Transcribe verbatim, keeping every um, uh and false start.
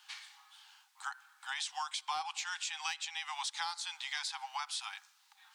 Grace Works Bible Church in Lake Geneva, Wisconsin. Do you guys have a website?